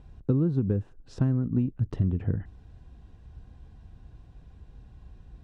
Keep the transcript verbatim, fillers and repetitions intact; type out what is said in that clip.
Elizabeth silently attended her.